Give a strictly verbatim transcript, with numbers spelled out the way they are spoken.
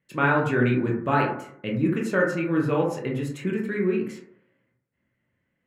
Smile Journey with Byte, and you could start seeing results in just two to three weeks.